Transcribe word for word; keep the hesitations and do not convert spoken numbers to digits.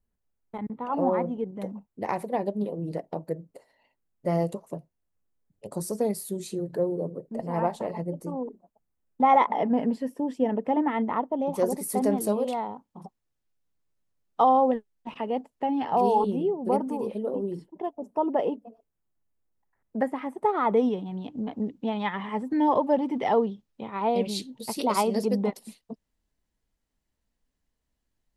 كان طعمه اه. عادي جدا. لا على فكرة عجبني قوي، لا بجد ده تحفة. خاصة السوشي والجو ده بجد. مش انا بعشق عارفه الحاجات دي. حسيته. لا لا، م- مش السوشي، انا بتكلم عن، عارفه اللي هي انت الحاجات قصدك السويت التانية اند اللي ساور؟ هي. اه، والحاجات التانية اه دي، ليه بجد دي وبرضو حلوة دي قوي. مش فاكره كنت طالبه ايه. بس حسيتها عاديه يعني، م- م- يعني حسيت ان هو اوفر ريتد قوي، يعني يعني مش عادي، بصي، اكل اصل عادي الناس جدا. بت